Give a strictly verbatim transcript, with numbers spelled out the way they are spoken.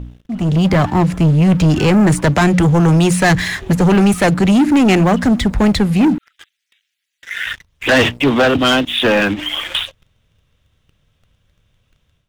The leader of the U D M, Mister Bantu Holomisa. Mister Holomisa, good evening and welcome to Point of View. Thank you very much. Um,